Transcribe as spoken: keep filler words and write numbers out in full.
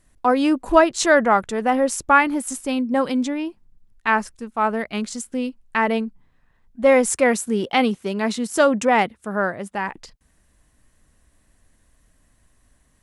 "Are you quite sure, doctor, that her spine has sustained no injury?" asked the father anxiously, adding, "There is scarcely anything I should so dread for her as that."